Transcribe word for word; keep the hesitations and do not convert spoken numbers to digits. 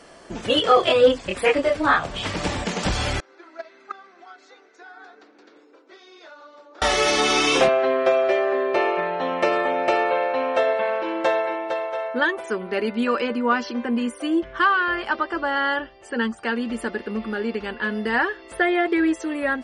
V O A Executive Lounge. Langsung dari V O A di Washington D C. Hai, apa kabar? Senang sekali bisa bertemu kembali dengan Anda. Saya Dewi Sulian.